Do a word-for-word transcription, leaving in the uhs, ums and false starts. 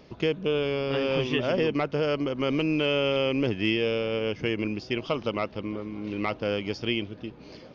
كيف معناتها من المهدي شويه من المسير مخلطه معناتها معناتها قصرين فهمتي.